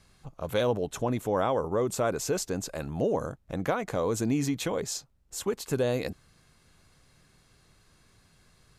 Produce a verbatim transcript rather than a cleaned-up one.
Available twenty-four hour roadside assistance and more, and Geico is an easy choice. Switch today and